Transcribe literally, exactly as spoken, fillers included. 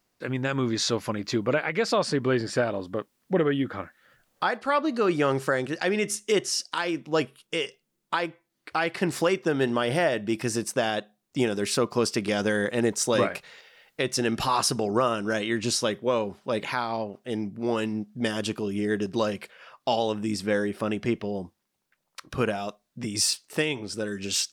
I mean, that movie is so funny too. But I, I guess I'll say Blazing Saddles. But what about you, Connor? I'd probably go Young Frank. I mean, it's it's I like it. I I conflate them in my head because it's that, you know, they're so close together, and it's like right. it's an impossible run, right? You're just like, whoa, like how in one magical year did like all of these very funny people put out these things that are just